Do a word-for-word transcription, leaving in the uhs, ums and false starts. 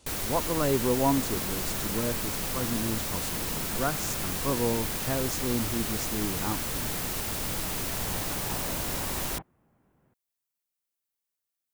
What the labourer wanted was to work as pleasantly as possible, rest and above all, carelessly and heedlessly without thinking.